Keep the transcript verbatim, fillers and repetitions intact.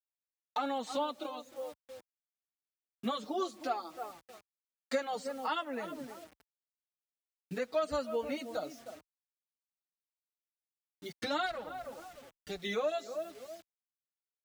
A nosotros nos gusta que nos hablen de cosas bonitas. Y claro que Dios